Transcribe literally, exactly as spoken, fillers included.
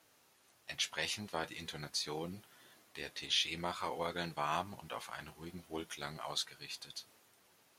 Entsprechend war die Intonation der Teschemacher-Orgeln warm und auf einen ruhigen Wohlklang ausgerichtet.